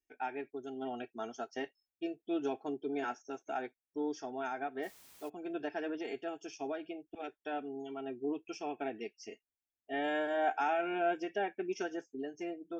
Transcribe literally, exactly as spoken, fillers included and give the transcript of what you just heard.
আগের প্রজন্মের অনেক মানুষ আছে, কিন্তু যখন তুমি আস্তে আস্তে আরেকটু সময় আগাবে তখন কিন্তু দেখা যাবে যে এটা হচ্ছে সবাই কিন্তু একটা উম, মানে গুরুত্ব সহকারে দেখছে। আহ, আর যেটা একটা বিষয় যে ফ্রিল্যান্সিং কিন্তু